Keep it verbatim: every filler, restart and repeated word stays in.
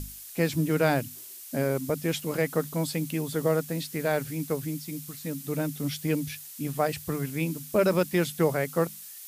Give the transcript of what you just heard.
queres melhorar, uh, bateste o recorde com cem quilos, agora tens de tirar vinte ou vinte e cinco por cento durante uns tempos e vais progredindo para bateres o teu recorde.